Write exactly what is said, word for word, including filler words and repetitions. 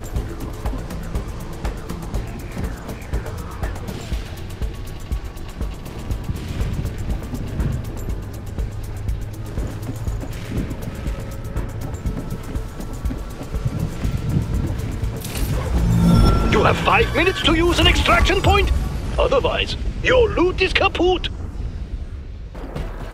You have five minutes to use an extraction point. Otherwise, your loot is kaput.